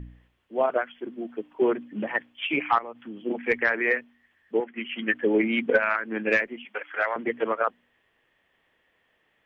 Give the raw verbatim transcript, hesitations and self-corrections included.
وا باشتر بوو کە کورد لە هەرچی حاڵەت و زۆفێکا بێ بۆ فتێکی نەتەوەیی بە نوێنەرایەتێکی بەرفراوان بێتە بەغا